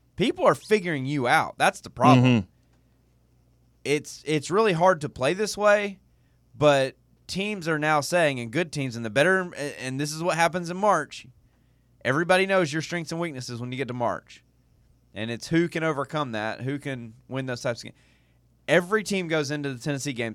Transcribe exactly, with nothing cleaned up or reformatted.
People are figuring you out. That's the problem. Mm-hmm. It's it's really hard to play this way, but teams are now saying, and good teams, and the better, and this is what happens in March. Everybody knows your strengths and weaknesses when you get to March, and it's who can overcome that, who can win those types of games. Every team goes into the Tennessee game